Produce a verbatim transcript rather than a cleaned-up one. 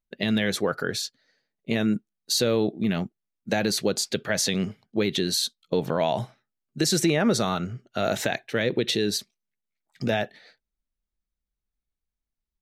and there's workers. And so, you know, that is what's depressing wages overall. This is the Amazon uh, effect, right? Which is that